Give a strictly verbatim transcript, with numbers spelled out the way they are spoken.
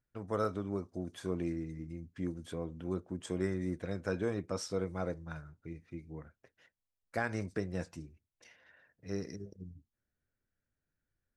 Ho portato due cuccioli in più, ho due cucciolini di trenta giorni di pastore maremmano, quindi figurati. Cani impegnativi. E- e-